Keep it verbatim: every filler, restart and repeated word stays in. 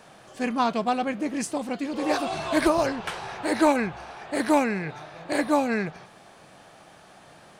Fermato, palla per De Cristofaro, tiro deviato, e gol, e gol, e gol, e gol.